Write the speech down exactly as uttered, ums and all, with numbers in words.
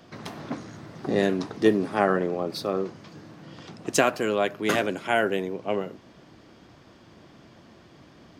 and didn't hire anyone. So it's out there like we haven't hired anyone. I mean,